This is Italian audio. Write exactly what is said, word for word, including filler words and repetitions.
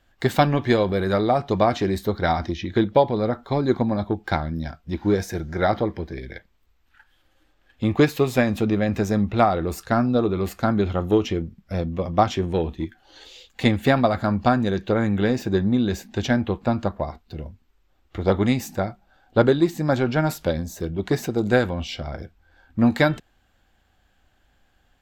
che fanno piovere dall'alto baci aristocratici che il popolo raccoglie come una cuccagna di cui essere grato al potere. In questo senso diventa esemplare lo scandalo dello scambio tra voci e, eh, baci e voti, che infiamma la campagna elettorale inglese del millesettecentottantaquattro. Protagonista? La bellissima Georgiana Spencer, duchessa del Devonshire, nonché